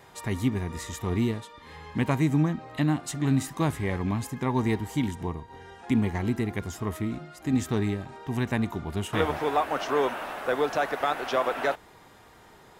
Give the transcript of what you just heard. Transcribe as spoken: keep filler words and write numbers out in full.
στα γήπεδα της ιστορίας, μεταδίδουμε ένα συγκλονιστικό αφιέρωμα στη τραγωδία του Χίλσμπορο, τη μεγαλύτερη καταστροφή στην ιστορία του βρετανικού ποδοσφαίρου.